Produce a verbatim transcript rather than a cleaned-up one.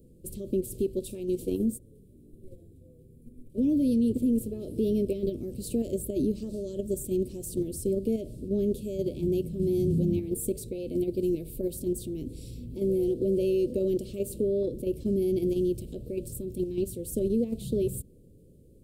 just helping people try new things. One of the unique things about being in band and orchestra is that you have a lot of the same customers. So you'll get one kid and they come in when they're in sixth grade and they're getting their first instrument. And then when they go into high school, they come in and they need to upgrade to something nicer. So you actually